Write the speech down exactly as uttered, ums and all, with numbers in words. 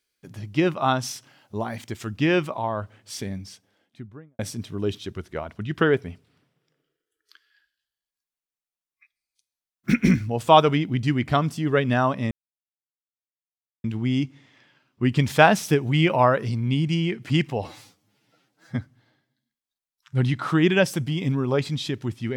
to give us life, to forgive our sins, to bring us into relationship with God. Would you pray with me? Well, Father, we, we do. We come to you right now, and, and we, we confess that we are a needy people. Lord, you created us to be in relationship with you.